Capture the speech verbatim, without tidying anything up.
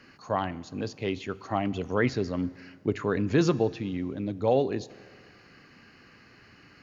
crimes. In this case, your crimes of racism, which were invisible to you, and the goal is